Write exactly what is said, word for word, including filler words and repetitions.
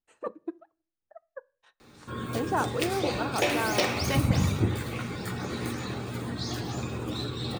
很少，因为我们好像在想。